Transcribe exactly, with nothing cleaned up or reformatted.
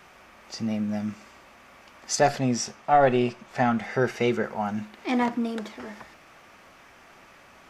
to name them. Stephanie's already found her favorite one. And I've named her.